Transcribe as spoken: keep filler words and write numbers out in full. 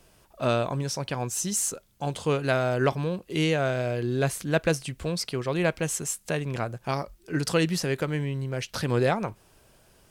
euh, en dix-neuf cent quarante-six entre la, Lormont et euh, la, la place du Pont, ce qui est aujourd'hui la place Stalingrad. Alors, le trolleybus avait quand même une image très moderne.